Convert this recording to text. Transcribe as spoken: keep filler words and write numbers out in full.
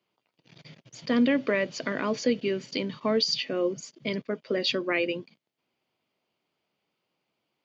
Standardbreds are also used in horse shows and for pleasure riding.